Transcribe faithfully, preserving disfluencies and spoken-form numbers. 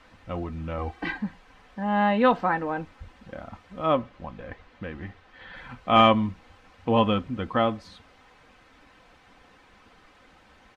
I wouldn't know. uh, you'll find one. Yeah, uh, one day, maybe. Um, well, the, the crowd's